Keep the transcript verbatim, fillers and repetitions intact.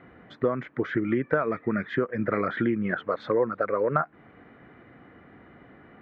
doncs possibilita la connexió entre les línies Barcelona-Tarragona